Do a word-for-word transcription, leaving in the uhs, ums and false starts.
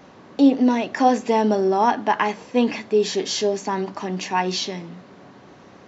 It might cost them A lot but I think they should show some contrition